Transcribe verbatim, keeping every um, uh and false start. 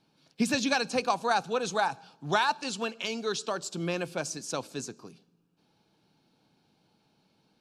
He says you got to take off wrath. What is wrath? Wrath is when anger starts to manifest itself physically.